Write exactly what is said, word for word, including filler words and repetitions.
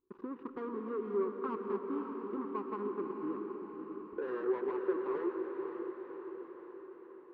كيف قومية iyo qaabkaasi in faahfaahin ka bixiyo waa maasan tahay